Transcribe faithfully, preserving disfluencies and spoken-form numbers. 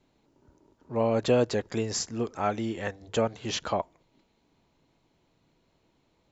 Roger Jenkins Lut Ali and John Hitchcock